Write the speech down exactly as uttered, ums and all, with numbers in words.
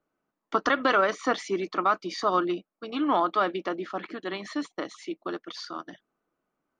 Potrebbero essersi ritrovati soli, quindi il nuoto evita di far chiudere in se stessi quelle persone.